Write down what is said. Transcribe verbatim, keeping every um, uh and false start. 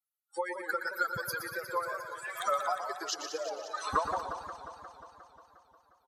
koji nikad ne trepate, vidite, to je marketinški deo. Probam.